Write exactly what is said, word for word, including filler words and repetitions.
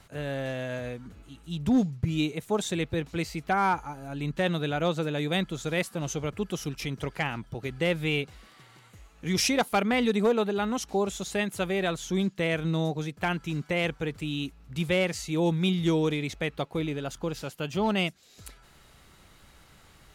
eh, i, i dubbi e forse le perplessità all'interno della rosa della Juventus restano soprattutto sul centrocampo, che deve riuscire a far meglio di quello dell'anno scorso senza avere al suo interno così tanti interpreti diversi o migliori rispetto a quelli della scorsa stagione.